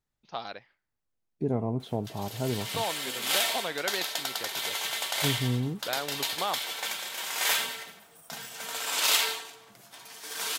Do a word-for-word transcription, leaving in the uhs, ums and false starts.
tarih. bir Aralık son tarih. Hadi bakalım. Son gününde ona göre bir etkinlik yapacağız. Hı hı. Ben unutmam.